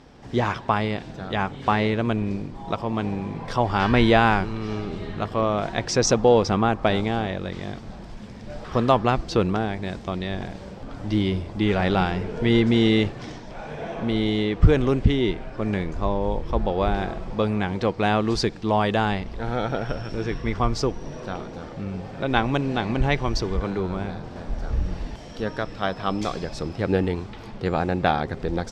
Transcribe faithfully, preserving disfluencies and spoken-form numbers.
อยากไปอ่ะอยากไปแล้วมันแล้วก็มันเข้าหาไม่ยากแล้วก็ accessible สามารถไปง่ายอะไรเงี้ยผลตอบรับส่วนมากเนี่ยตอนนี้ดีดีหลายๆมีมีมีเพื่อนรุ่นพี่คนหนึ่งเขาเขาบอกว่าเบิ่งหนังจบแล้วรู้สึกลอยได้ รู้สึกมีความสุขจ้าจ้าแล้วหนังมันหนังมันให้ความสุขกับคนดูมากเกี่ยวกับถ่ายทำเนาะอยากสมเทียบนิดนึงเทวานันดาก็เป็นนัก